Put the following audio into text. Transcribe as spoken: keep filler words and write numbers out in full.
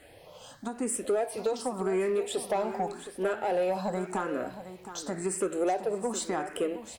Do tej sytuacji doszło w rejonie przystanku na Aleja Harytana. czterdziestodwulatek był świadkiem,